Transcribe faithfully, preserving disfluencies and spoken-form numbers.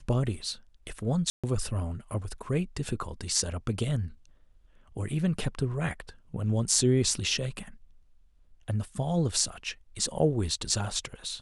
Bodies, if once overthrown, are with great difficulty set up again, or even kept erect when once seriously shaken, and the fall of such is always disastrous.